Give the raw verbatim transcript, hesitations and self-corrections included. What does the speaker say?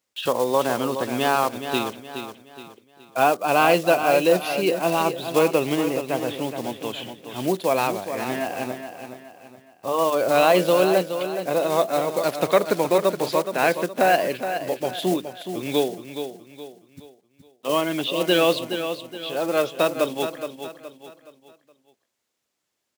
إن شاء الله نعمله تجميعة بتطير. أب- انا عايز انا نفسي العب سبايدر مان اللي هي بتاعت ألفين وتمنتاشر، هموت والعبها يعني. انا انا اه انا عايز اقول لك، انا أنا- أنا افتكرت الموضوع ده ببساطه، عارف انت ال- مبسوط من جوه. هو انا مش قادر اصبر، مش قادر استنى لبكره.